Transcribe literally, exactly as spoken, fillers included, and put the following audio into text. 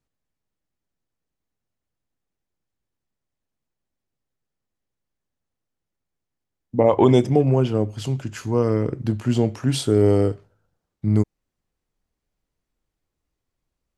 Bah, honnêtement, moi, j'ai l'impression que, tu vois, euh, de plus en plus, euh, nos...